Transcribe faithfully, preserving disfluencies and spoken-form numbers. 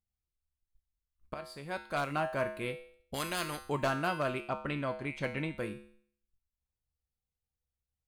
ਪਰ ਸਿਹਤ ਕਾਰਨਾਂ ਕਰਕੇ ਉਨ੍ਹਾਂ ਨੂੰ ਉਡਾਣਾਂ ਵਾਲੀ ਆਪਣੀ ਨੌਕਰੀ ਛੱਡਣੀ ਪਈ।